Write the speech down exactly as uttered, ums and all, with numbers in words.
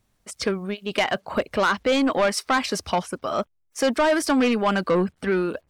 to really get a quick lap in or as fresh as possible. So drivers don't really want to go through